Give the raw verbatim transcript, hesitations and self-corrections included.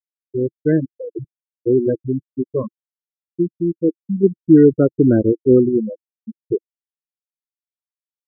Their grandfather, they let him speak on, thinking that he would hear about the matter early enough to speak.